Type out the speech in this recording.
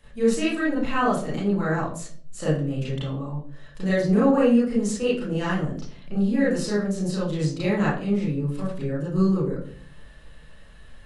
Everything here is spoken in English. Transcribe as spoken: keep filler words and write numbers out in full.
"You're safer in the palace than anywhere else," said the major domo, "for there's no way you can escape from the island, and here the servants and soldiers dare not injure you for fear of the Boolooroo."